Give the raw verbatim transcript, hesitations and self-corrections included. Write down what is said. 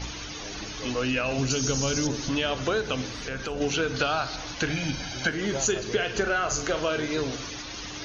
Но я уже говорю не об этом. Это уже, да, три, тридцать пять раз говорил.